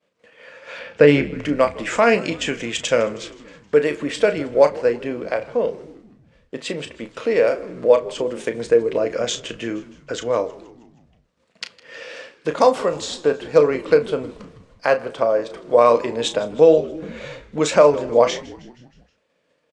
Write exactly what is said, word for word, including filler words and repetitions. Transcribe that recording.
They do not define each of these terms, but if we study what they do at home, it seems to be clear what sort of things they would like us to do as well. The conference that Hillary Clinton advertised while in Istanbul was held in Washington.